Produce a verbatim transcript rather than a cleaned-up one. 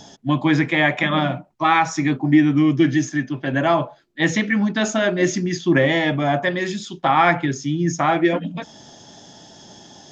uma coisa que é aquela clássica comida do, do Distrito Federal, é sempre muito essa, esse mistureba, até mesmo de sotaque, assim, sabe? É uma